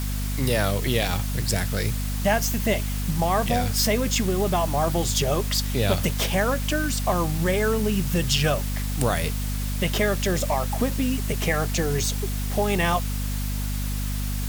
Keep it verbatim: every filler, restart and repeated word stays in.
No, yeah, exactly. That's the thing. Marvel, yeah. say what you will about Marvel's jokes, yeah. but the characters are rarely the joke. Right. The characters are quippy. The characters point out